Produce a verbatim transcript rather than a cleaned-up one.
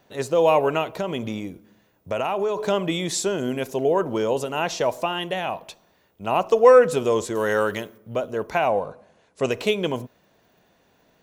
as though I were not coming to you. But I will come to you soon, if the Lord wills, and I shall find out, not the words of those who are arrogant, but their power. For the kingdom of